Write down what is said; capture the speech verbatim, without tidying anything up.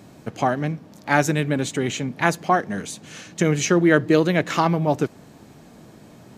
department, as an administration, as partners, to ensure we are building a Commonwealth of